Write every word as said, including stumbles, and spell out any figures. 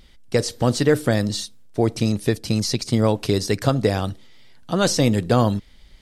gets a bunch of their friends, fourteen, fifteen, sixteen-year-old kids. They come down. I'm not saying they're dumb.